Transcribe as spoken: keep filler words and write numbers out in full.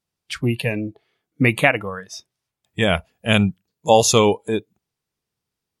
which we can make categories. Yeah. And also, it